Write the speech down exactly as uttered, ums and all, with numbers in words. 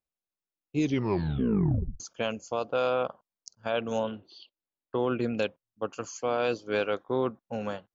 He remembered his grandfather had once told him that butterflies were a good omen.